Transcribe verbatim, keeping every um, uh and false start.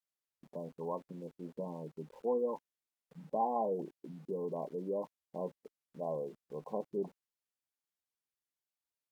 Thanks for watching. This is a tutorial by Joe.video as that was requested.